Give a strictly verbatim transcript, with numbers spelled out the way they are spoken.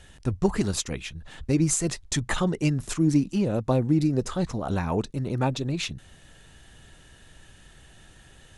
The book illustration may be said to come in through the ear by reading the title aloud in imagination.